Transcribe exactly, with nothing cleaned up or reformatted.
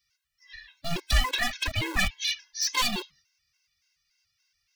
You don't have to be rich, skinny.